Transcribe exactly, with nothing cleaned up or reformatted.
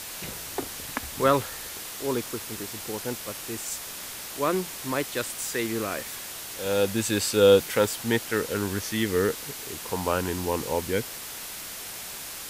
Well, all equipment is important, but this one might just save your life. Uh, this is a transmitter and receiver combined in one object.